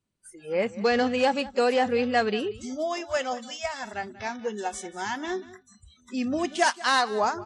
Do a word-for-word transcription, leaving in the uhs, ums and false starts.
Así es. Buenos días, Victoria Ruiz Labrí. Muy buenos días, arrancando en la semana. Y mucha agua,